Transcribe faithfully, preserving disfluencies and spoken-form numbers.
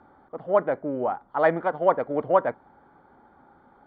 ก็โทษแต่กูอะอะไรมึงก็โทษแต่กูโทษแต่